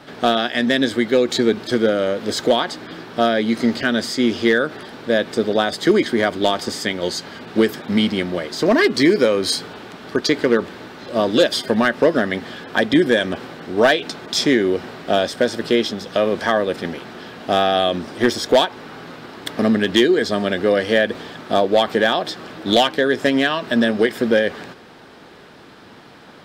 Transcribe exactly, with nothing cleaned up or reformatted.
Uh, and then as we go to the to the the squat, uh, you can kind of see here that uh, the last two weeks we have lots of singles with medium weight. So when I do those particular uh, lifts for my programming, I do them right to uh, specifications of a powerlifting meet. Um, here's the squat. What I'm going to do is I'm going to go ahead, uh, walk it out, lock everything out, and then wait for the